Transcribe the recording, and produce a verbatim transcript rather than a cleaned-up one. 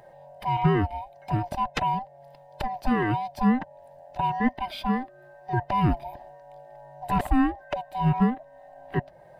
केलं त्याचे प्रेम तुमच्या आईच्या प्रेमापेक्षा मोठे आहे. जसे पित्याला